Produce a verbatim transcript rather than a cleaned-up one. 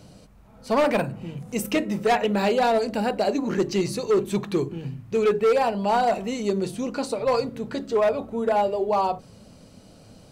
سما كرن إسكت دفاعي مهيان وأنت هذا أديك ورجعي سوء سكتو دولة ديان ما ذي يمسؤول كسر الله أنتو كتجوابك ولا ذواب